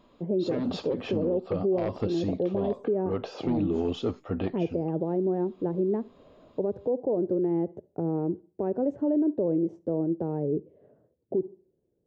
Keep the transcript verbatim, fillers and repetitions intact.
Science fiction author Arthur C. Clarke wrote three laws of prediction. Äitejä ja vaimoja lähinnä ovat kokoontuneet äh, paikallishallinnon toimistoon tai kut-